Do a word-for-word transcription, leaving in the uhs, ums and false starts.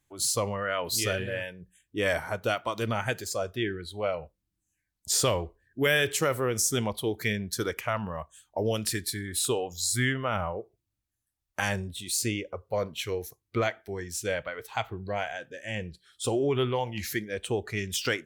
was somewhere else. Yeah, and yeah. then, yeah, had that. But then I had this idea as well. So where Trevor and Slim are talking to the camera, I wanted to sort of zoom out and you see a bunch of black boys there, but it would happen right at the end. So all along you think they're talking straight